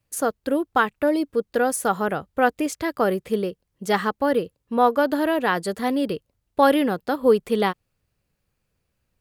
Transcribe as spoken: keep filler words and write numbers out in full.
ଶତୃ ପାଟଳୀପୁତ୍ର ସହର ପ୍ରତିଷ୍ଠା କରିଥିଲେ, ଯାହା ପରେ ମଗଧର ରାଜଧାନୀରେ ପରିଣତ ହୋଇଥିଲା ।